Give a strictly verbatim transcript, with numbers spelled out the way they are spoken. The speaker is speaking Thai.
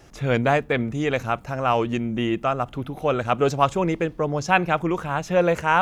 เชิญได้เต็มที่เลยครับทางเรายินดีต้อนรับทุกๆคนเลยครับโดยเฉพาะช่วงนี้เป็นโปรโมชั่นครับคุณลูกค้าเชิญเลยครับ